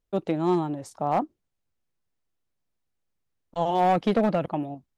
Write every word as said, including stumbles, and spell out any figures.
今日って何なんですか？ああー、聞いたことあるかも。